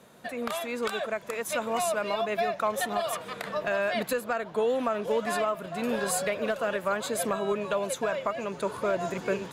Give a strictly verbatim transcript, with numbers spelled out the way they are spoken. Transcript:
Tegen Oosthuizen de correcte uitslag was. We hebben allebei veel kansen gehad. Uh, een betwistbare goal, maar een goal die ze wel verdienen. Dus ik denk niet dat dat een revanche is, maar gewoon dat we ons goed herpakken om toch uh, de drie punten